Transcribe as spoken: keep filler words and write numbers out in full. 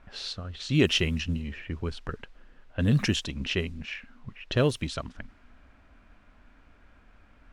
"Yes, I see a change in you," she whispered. "An interesting change, which tells me something."